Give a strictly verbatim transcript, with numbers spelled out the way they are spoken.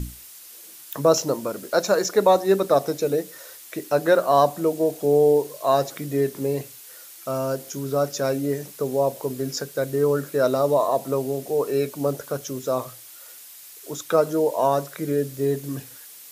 बस नंबर भी। अच्छा, इसके बाद ये बताते चले कि अगर आप लोगों को आज की डेट में चूज़ा चाहिए तो वो आपको मिल सकता है। डे ओल्ड के अलावा आप लोगों को एक मंथ का चूज़ा, उसका जो आज की डेट में